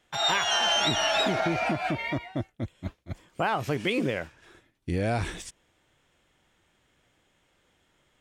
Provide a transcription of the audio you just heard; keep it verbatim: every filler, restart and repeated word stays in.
Wow, it's like being there. Yeah.